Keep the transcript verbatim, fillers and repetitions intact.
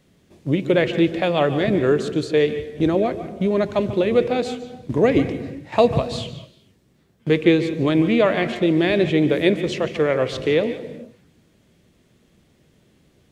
We could actually tell our vendors to say, you know what, you want to come play with us? Great, help us. Because when we are actually managing the infrastructure at our scale,